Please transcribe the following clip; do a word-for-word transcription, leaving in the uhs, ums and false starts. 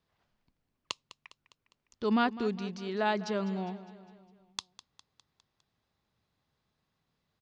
Tomato ɖiɖi la dze ŋɔ.